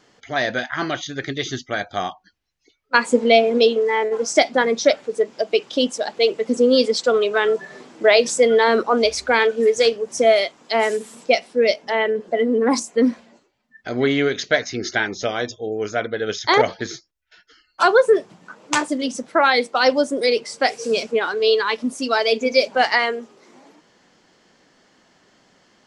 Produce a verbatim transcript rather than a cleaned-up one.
player, but how much do the conditions play a part? Massively. I mean, um, the step down in trip was a, a big key to it, I think, because he needs a strongly run race, and um, on this ground he was able to um, get through it um, better than the rest of them. And were you expecting stand side, or was that a bit of a surprise? Um, I wasn't massively surprised, but I wasn't really expecting it, if you know what I mean. I can see why they did it, but um,